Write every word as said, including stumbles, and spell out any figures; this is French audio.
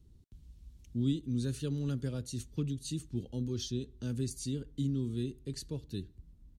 Oui, nous affirmons l'impératif productif pour embaucher, investir, innover, exporter.